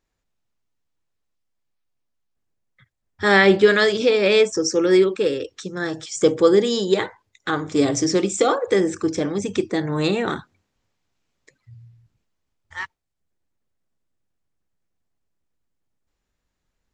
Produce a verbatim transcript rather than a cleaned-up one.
Ay, yo no dije eso, solo digo que, que, mae, que usted podría ampliar sus horizontes, escuchar musiquita nueva.